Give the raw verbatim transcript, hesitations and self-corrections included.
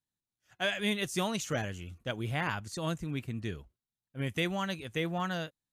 I mean, it's the only strategy that we have. It's the only thing we can do. I mean, if they want to, if they want to